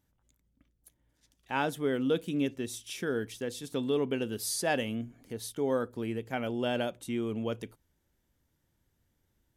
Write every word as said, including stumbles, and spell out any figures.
as we're looking at this church, that's just a little bit of the setting historically that kind of led up to and what the